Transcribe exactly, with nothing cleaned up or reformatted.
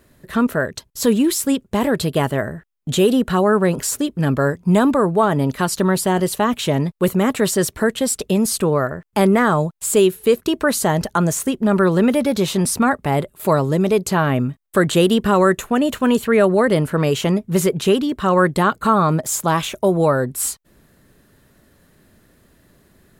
comfort, so you sleep better together. J D Power ranks Sleep Number number one in customer satisfaction with mattresses purchased in-store. And now, save fifty percent on the Sleep Number Limited Edition Smart Bed for a limited time. For J D Power twenty twenty-three award information, visit j d power dot com slash awards.